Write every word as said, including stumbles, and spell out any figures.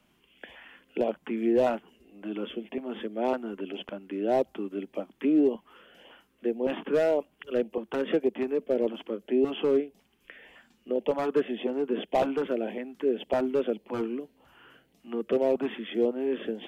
la actividad de las últimas semanas de los candidatos del partido demuestra la importancia que tiene para los partidos hoy no tomar decisiones de espaldas a la gente, de espaldas al pueblo, no tomar decisiones en